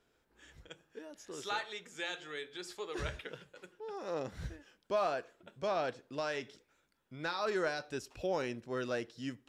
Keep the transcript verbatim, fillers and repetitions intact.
Yeah, it's still slightly exaggerated, just for the record. oh. But but like now you're at this point where like you've